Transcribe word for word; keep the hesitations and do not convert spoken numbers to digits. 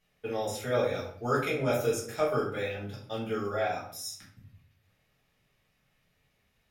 in Australia, working with his cover band Under Wraps.